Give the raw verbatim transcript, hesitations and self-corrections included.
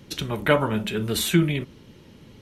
system of government in the Sunni